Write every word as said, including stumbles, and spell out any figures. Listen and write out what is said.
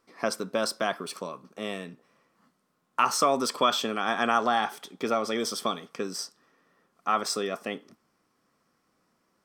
has the best backers club? And I saw this question and I and I laughed because I was like, this is funny because obviously I think